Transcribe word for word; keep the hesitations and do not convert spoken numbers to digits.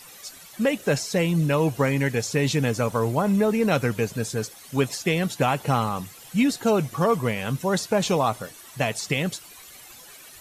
Make the same no-brainer decision as over one million other businesses with Stamps dot com. Use code PROGRAM for a special offer. That's Stamps.